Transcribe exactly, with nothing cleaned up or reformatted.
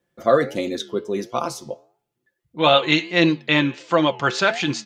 hurricane as quickly as possible. Well, it, and and from a perception